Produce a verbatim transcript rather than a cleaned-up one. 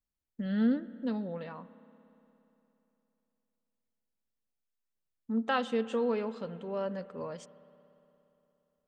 嗯，那么无聊。我们大学周围有很多那个